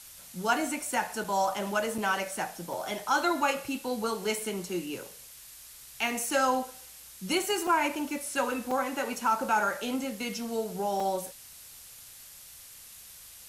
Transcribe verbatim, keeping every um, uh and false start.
what is acceptable and what is not acceptable. And other white people will listen to you. And so this is why I think it's so important that we talk about our individual roles.